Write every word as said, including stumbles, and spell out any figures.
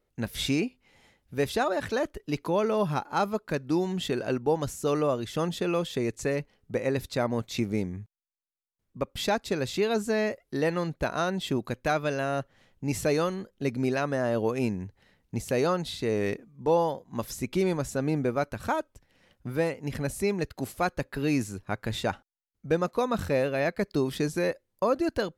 נפשי, ואפשר בהחלט לקרוא לו האב הקדום של אלבום הסולו הראשון שלו שיצא ב-אלף תשע מאות שבעים. בפשט של השיר הזה, לנון טען שהוא כתב על הניסיון לגמילה מההרואין. ניסיון שבו מפסיקים עם הסמים בבת אחת ונכנסים לתקופת הקריז הקשה. במקום אחר היה כתוב שזה עוד יותר